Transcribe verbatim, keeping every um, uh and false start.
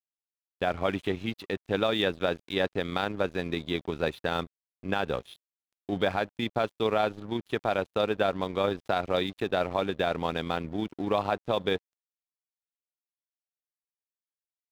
در حالی که هیچ اطلاعی از وضعیت من و زندگی گذشته‌ام نداشت. او به حدی پست و رذل بود که پرستار درمانگاه صحرایی که در حال درمان من بود او را حتی به